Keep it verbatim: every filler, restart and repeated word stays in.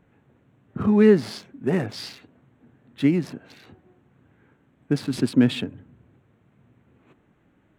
Who is this Jesus? This was his mission.